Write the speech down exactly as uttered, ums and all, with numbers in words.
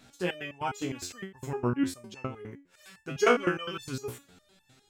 standing watching a street performer do some juggling. The juggler notices the